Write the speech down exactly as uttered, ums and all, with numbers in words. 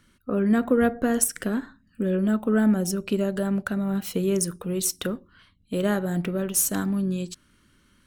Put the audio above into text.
Olunaku lwa Paasika lwe lunaku lw'amazuukira ga Mukama waffe Yezu Kristo era abantu balussaamu nnyo.